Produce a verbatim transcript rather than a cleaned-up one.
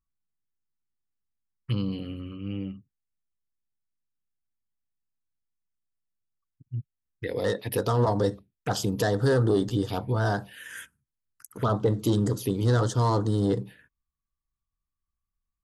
อืมเดี๋ยวไว้อาจจะต้องลองไปตัดสินใจเพิ่มดูอีกทีครับว่าความเป็นจริงกับสิ่งที่เราชอบนี่